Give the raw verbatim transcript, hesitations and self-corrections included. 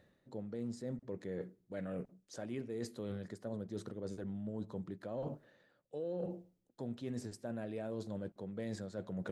convencen, porque, bueno, salir de esto en el que estamos metidos creo que va a ser muy complicado, o con quienes están aliados no me convencen, o sea, como que